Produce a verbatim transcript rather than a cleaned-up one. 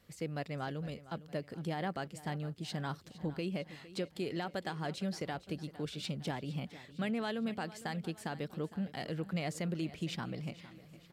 इससे मरने वालों में अब तक ग्यारह पाकिस्तानियों की शनाख्त हो गई है, जबकि लापता हाजियों से राब्ते की कोशिशें जारी हैं। मरने वालों में पाकिस्तान के एक साबिक रुकन रुकने असेंबली भी शामिल हैं।